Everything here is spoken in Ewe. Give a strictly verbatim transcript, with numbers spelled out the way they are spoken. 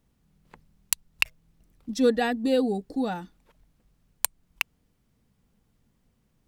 Dzodagbe wòkua?